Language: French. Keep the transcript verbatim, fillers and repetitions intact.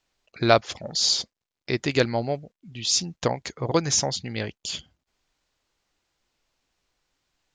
Labfrance est également membre du think tank Renaissance numérique.